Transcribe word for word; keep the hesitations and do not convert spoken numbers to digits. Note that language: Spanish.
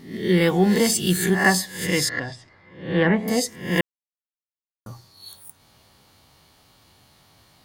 legumbres y frutas frescas. Y a veces